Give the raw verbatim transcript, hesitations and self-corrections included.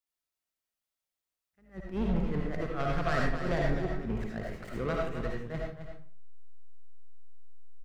Hän näytti ihmiseltä, joka on havainnut elämän uppiniskaisiksi jo lapsuudesta lähtien.